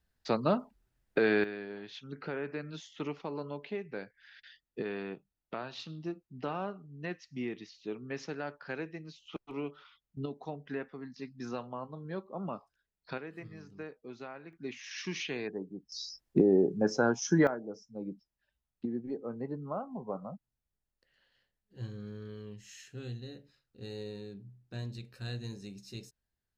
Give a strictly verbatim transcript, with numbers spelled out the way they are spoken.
sana. Ee, şimdi Karadeniz turu falan okey de ee, ben şimdi daha net bir yer istiyorum. Mesela Karadeniz turunu komple yapabilecek bir zamanım yok ama Hmm. Karadeniz'de özellikle şu şehre git, ee, mesela şu yaylasına git gibi bir önerin var mı bana? Ee, şöyle e, bence Karadeniz'e gideceksin.